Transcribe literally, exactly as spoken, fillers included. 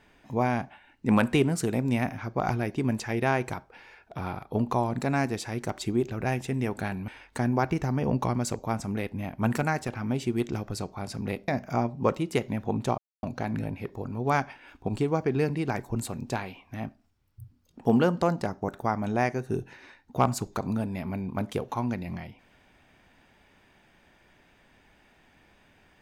ว่าเหมือนธีมหนังสือเล่มนี้ครับว่าอะไรที่มันใช้ได้กับอองค์กรก็น่าจะใช้กับชีวิตเราได้เช่นเดียวกันการวัดที่ทำให้องค์กรประสบความสำเร็จเนี่ยมันก็น่าจะทำให้ชีวิตเราประสบความสำเร็จบทที่เจ็ดเนี่ยผมเจาะของการเงินเหตุผลเพราะว่าผมคิดว่าเป็นเรื่องที่หลายคนสนใจนะผมเริ่มต้นจากบทความมันแรกก็คือความสุขกับเงินเนี่ยมันมันเกี่ยวข้องกันยังไง